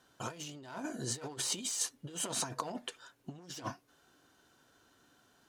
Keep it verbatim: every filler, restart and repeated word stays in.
Regina, zéro six, deux cent cinquante, Mougins.